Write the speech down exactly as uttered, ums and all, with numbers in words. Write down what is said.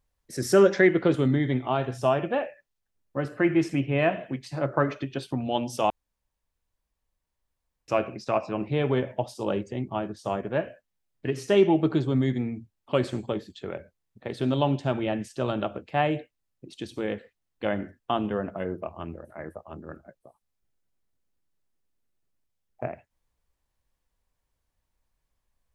It's oscillatory because we're moving either side of it, whereas previously here, we approached it just from one side. Side that we started on. Here, we're oscillating either side of it, but it's stable because we're moving closer and closer to it. Okay, so in the long term, we end still end up at K. It's just we're going under and over, under and over, under and over. Okay.